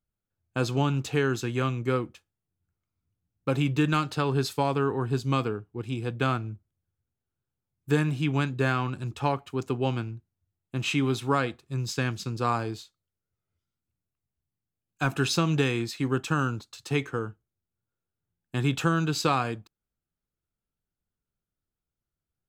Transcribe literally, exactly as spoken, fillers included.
as one tears a young goat. But he did not tell his father or his mother what he had done. Then he went down and talked with the woman, and she was right in Samson's eyes. After some days he returned to take her, and he turned aside